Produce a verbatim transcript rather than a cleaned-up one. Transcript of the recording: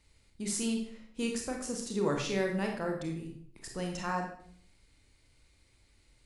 You see, he expects us to do our shared night guard duty, explained Tad.